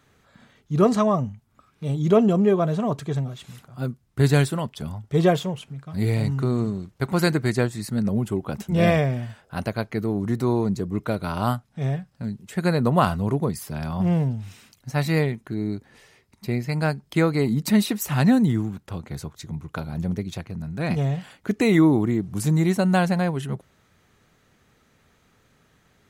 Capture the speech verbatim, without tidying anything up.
이런 상황, 예, 이런 염려에 관해서는 어떻게 생각하십니까? 아, 배제할 수는 없죠. 배제할 수는 없습니까? 예, 음. 그 백 퍼센트 배제할 수 있으면 너무 좋을 것 같은데 예. 안타깝게도 우리도 이제 물가가 예. 최근에 너무 안 오르고 있어요. 음. 사실 그 제 생각 기억에 이천십사 년 이후부터 계속 지금 물가가 안정되기 시작했는데 예. 그때 이후 우리 무슨 일이 있었나 생각해 보시면